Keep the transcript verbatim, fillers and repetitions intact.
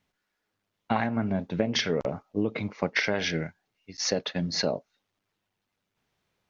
"I'm an adventurer looking for treasure," he said to himself.